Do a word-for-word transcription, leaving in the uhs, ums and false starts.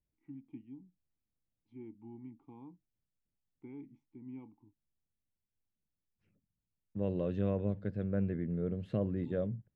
Gültekin, C. Bumin Kağan, D. İstemiyabgu. Vallahi cevabı hakikaten ben de bilmiyorum. Sallayacağım.